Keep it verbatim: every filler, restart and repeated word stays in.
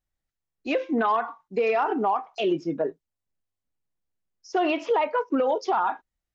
If not, they are not eligible. So it's like a flow chart